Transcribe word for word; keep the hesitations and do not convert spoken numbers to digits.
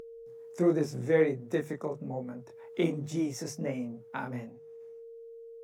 through this very difficult moment. In Jesus' name, amen.